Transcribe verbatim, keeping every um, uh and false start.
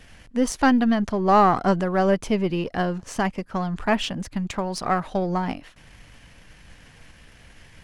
This fundamental law of the relativity of psychical impressions controls our whole life.